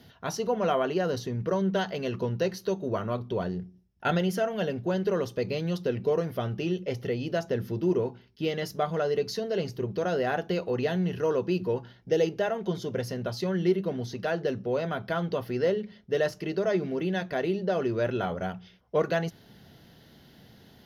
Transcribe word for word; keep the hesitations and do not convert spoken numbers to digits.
así como la valía de su impronta en el contexto cubano actual. Amenizaron el encuentro los pequeños del coro infantil Estrellitas del Futuro, quienes, bajo la dirección de la instructora de arte Oriani Rolo Pico, deleitaron con su presentación lírico-musical del poema Canto a Fidel de la escritora yumurina Carilda Oliver Labra. Organiz